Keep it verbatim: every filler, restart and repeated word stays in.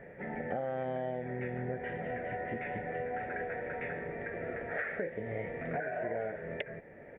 Um, freaking A, I just forgot.